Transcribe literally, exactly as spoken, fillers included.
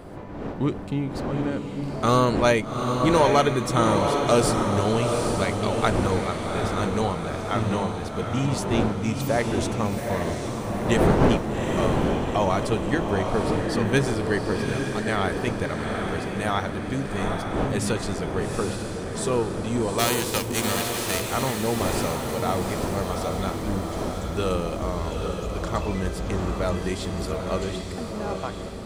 What, can you explain that? Um, like, you know, a lot of the times us knowing, like, oh, I know I'm this, I know I'm that, I know I'm this, but these things, these factors come from different people. Um, oh, I told you you're a great person, so Vince is a great person. Now I think that I'm a great person. Now I have to do things as such as a great person. So do you allow yourself ignorance to say, I don't know myself, but I will get to learn myself not through the um, the compliments and the validations of others?